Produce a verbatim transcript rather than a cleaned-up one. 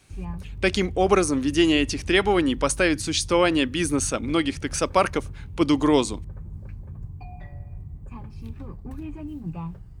Таким образом, введение этих требований поставит существование бизнеса многих таксопарков под угрозу.